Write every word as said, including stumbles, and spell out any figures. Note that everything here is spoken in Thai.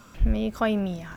ไม่ค่อยมีค่ะ